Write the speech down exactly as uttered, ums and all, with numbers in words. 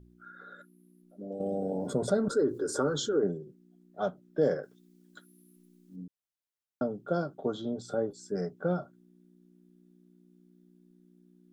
あの、その債務整理ってさん種類あって、なんか個人再生か、